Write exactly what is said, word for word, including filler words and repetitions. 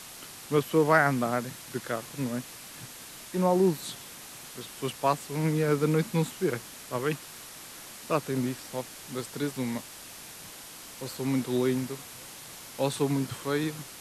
uma pessoa vai andar de carro, não é? E não há luzes. As pessoas passam e é da noite não se vê, está bem? Tratem disso só, das três uma. Ou sou muito lindo, ou sou muito feio,